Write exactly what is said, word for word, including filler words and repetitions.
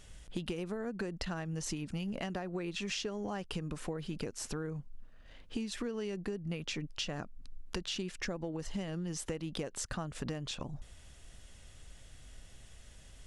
He gave her a good time this evening, and I wager she'll like him before he gets through. He's really a good-natured chap. The chief trouble with him is that he gets confidential.